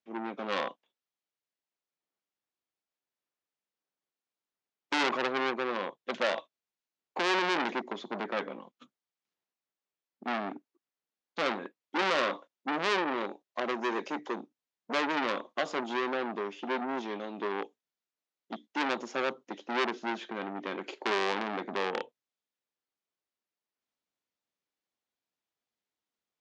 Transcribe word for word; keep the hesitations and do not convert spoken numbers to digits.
古めかな。うん、カリフォルニアかな。やっぱ、この面で結構そこでかいかな。うん。そうだね。今、日本のあれで結構、だいぶ今、朝じゅうなんど、昼にじゅうなんど、行ってまた下がってきて夜涼しくなるみたいな気候なんだけど、